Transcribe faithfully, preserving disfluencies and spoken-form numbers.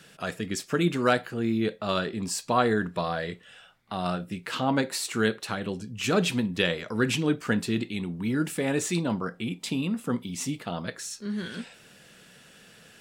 I think is pretty directly uh, inspired by uh, the comic strip titled Judgment Day, originally printed in Weird Fantasy number eighteen from E C Comics. Mm-hmm.